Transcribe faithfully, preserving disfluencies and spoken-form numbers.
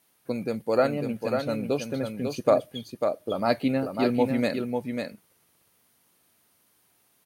contemporània mitjançant dos temes principals, la màquina i el moviment.